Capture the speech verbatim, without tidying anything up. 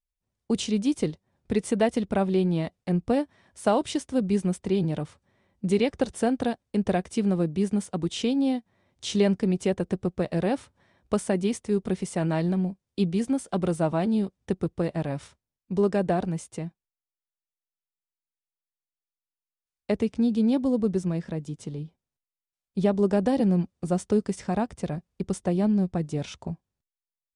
Учредитель, председатель правления эн пэ «Сообщество бизнес-тренеров», директор Центра интерактивного бизнес-обучения, член Комитета тэ пэ пэ эр эф по содействию профессиональному и бизнес-образованию тэ пэ пэ эр эф. Благодарности. Этой книги не было бы без моих родителей. Я благодарен им за стойкость характера и постоянную поддержку.